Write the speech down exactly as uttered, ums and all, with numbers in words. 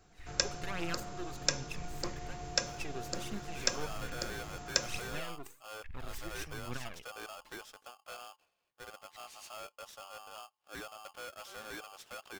приятно да разграничим факта, че различните животни живеят в различно време.